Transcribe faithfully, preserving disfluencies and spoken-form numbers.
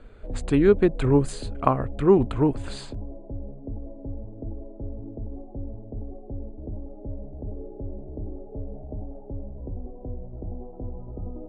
Stupid truths are true truths.